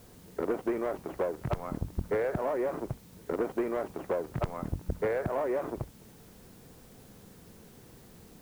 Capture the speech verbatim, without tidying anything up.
Uh, this Dean Russ, Mister President. Yeah, hello, yes. Uh, this Dean Russ, Mister President. Yeah, hello, yes.